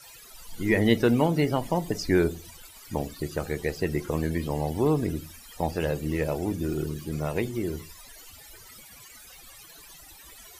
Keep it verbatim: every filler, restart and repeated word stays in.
Il y a eu un étonnement des enfants parce que, bon, c'est sûr que Cassel des cornemuses on en voit, mais je pense à la vieille roue de, de Marie. Euh,